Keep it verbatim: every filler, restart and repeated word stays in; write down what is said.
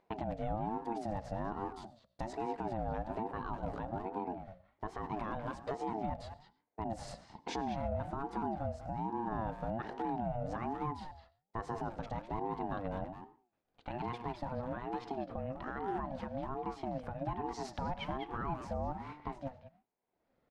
Mit dem Meteor durchzusetzen. Und das Risiko sind wir auf jeden Fall auch auf einmal gegeben. Das heißt, egal was passiert wird, wenn es schon erfahren zu uns neben von Machtbildung sein wird, dass das noch verstärkt werden wird im Nachhinein. Ich denke, da sprichst du also mal wichtige Punkte an, weil ich habe mich auch ein bisschen informiert und es ist deutschlandweit so, dass die